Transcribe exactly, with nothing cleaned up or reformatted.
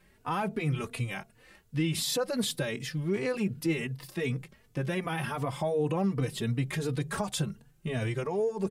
I've been looking at, the southern states really did think that they might have a hold on Britain because of the cotton. You know, you got all the